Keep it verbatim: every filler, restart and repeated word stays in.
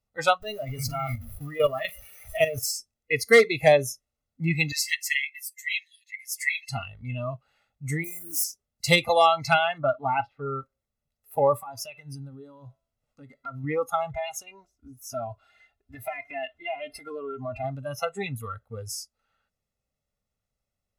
or something. Like, it's not real life. And it's it's great because you can just say it's dream logic, it's dream time, you know? Dreams take a long time, but last for four or five seconds in the real, like, a real time passing. So the fact that, yeah, it took a little bit more time, but that's how dreams work, was